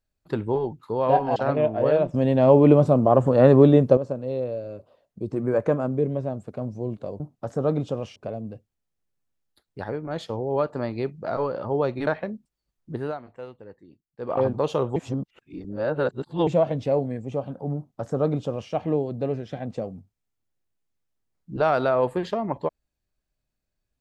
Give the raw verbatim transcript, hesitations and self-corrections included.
الفوج، هو اول ما لا شغل هي- الموبايل. هيعرف منين؟ هو بيقول لي مثلا بعرفه يعني، بيقول لي انت مثلا ايه بت- بيبقى كام امبير مثلا في كام فولت، او بس الراجل شرش الكلام ده. يا حبيبي ماشي، هو وقت ما يجيب، أو هو يجيب شاحن بتدعم من تلاتة وتلاتين تبقى حلو. حداشر فولت، مفيش يبقى تلاتة وتلاتين. مفيش واحد شاومي، مفيش واحد اوبو، بس الراجل رشح له اداله شاحن شاومي. لا لا، هو في شغل مقطوع.